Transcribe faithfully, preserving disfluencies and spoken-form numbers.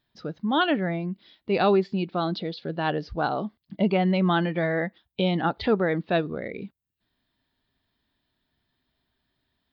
With monitoring, they always need volunteers for that as well. Again, they monitor in October and February.